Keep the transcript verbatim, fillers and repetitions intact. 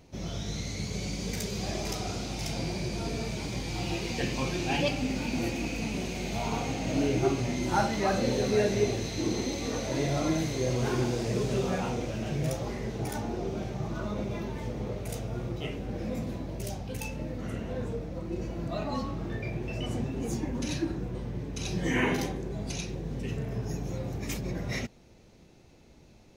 आदि आदि आदि आदि